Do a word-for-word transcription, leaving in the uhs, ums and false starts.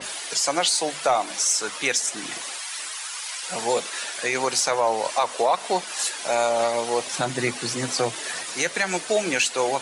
персонаж Султан с перстнями. Вот. Его рисовал Аку-Аку, вот, Андрей Кузнецов. Я прямо помню, что он